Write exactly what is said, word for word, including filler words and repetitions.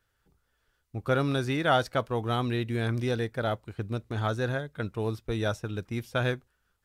مکرم نظیر، آج کا programme radio Ahmadiyya لے کر آپ کی خدمت میں حاضر ہے۔ کنٹرولز پہ یاسر لطیف صاحب